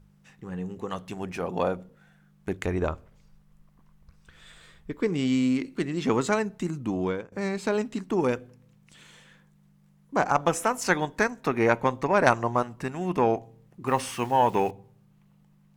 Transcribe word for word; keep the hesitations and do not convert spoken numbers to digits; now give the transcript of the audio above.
rimane comunque un ottimo gioco, eh, per carità. E quindi, quindi dicevo Silent Hill due. Eh, Silent Hill due, beh, abbastanza contento che a quanto pare hanno mantenuto grosso modo